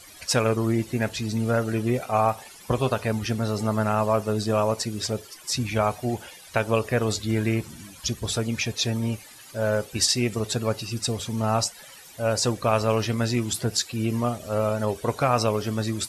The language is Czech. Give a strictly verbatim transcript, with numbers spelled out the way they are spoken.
akcelerují ty nepříznivé vlivy a proto také můžeme zaznamenávat ve vzdělávacích výsledcích žáků tak velké rozdíly. Při posledním šetření P I S A v roce dva tisíce osmnáct se ukázalo, že mezi ústeckým, nebo prokázalo, že mezi